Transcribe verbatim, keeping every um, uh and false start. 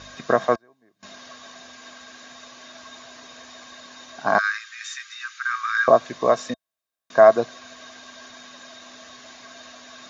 que para fazer o meu. Aí nesse dia pra lá ela ficou assim, cada